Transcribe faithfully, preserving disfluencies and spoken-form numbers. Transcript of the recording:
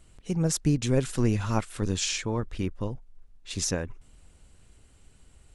"It must be dreadfully hot for the shore people," she said.